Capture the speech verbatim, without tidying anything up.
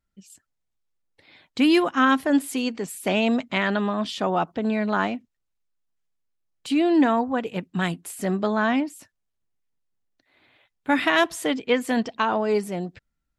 Do you often see the same animal show up in your life? Do you know what it might symbolize? Perhaps it isn't always in